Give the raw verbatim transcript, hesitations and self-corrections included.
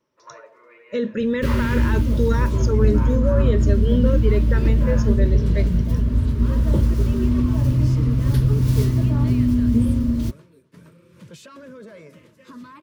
El primer par actúa sobre el yugo y el segundo directamente sobre el espectro.